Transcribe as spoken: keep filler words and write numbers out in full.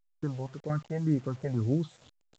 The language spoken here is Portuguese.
Você luta com aquele, com aquele russo